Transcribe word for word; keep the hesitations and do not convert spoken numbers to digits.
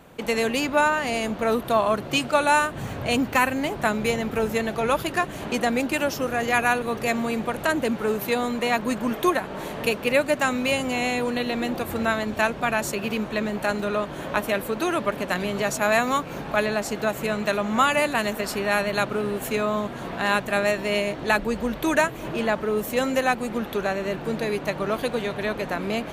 Aceite de oliva, en productos hortícolas, en carne, también en producción ecológica, y también quiero subrayar algo que es muy importante, en producción de acuicultura, que creo que también es un elemento fundamental para seguir implementándolo hacia el futuro, porque también ya sabemos cuál es la situación de los mares, la necesidad de la producción a través de la acuicultura, y la producción de la acuicultura desde el punto de vista ecológico yo creo que también